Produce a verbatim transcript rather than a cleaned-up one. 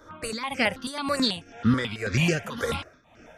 Pilar García Muñiz. Mediodía Cope.